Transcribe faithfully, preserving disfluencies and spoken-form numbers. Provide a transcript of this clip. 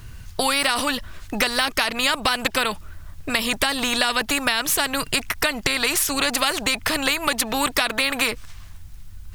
ਓਏ ਰਾਹੁਲ, ਗੱਲਾਂ ਕਰਨੀਆਂ ਬੰਦ ਕਰੋ, ਨਹੀਂ ਤਾਂ ਲੀਲਾਵਤੀ ਮੈਮ ਸਾਨੂੰ ਇੱਕ ਘੰਟੇ ਲਈ ਸੂਰਜ ਵੱਲ ਦੇਖਣ ਲਈ ਮਜਬੂਰ ਕਰ ਦੇਣਗੇ।